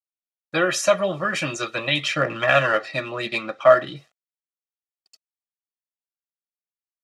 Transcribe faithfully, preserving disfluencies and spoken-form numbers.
There are several versions of the nature and manner of him leaving the party.